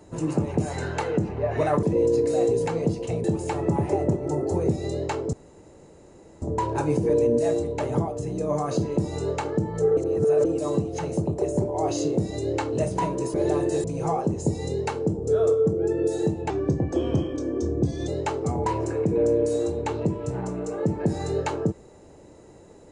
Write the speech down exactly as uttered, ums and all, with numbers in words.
When I read your Gladys Red, she came with something I had to move quick. I be feeling everything, heart to your heart shit. Indians I need only chase me, get some art shit. Let's paint this red line to be heartless.